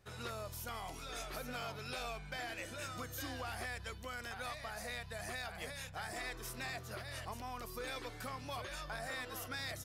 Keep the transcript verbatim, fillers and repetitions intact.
Love song, another love baddie. With you I had to run it up, I had to have you, I had to snatch her. I'm on a forever come up, I had to smash.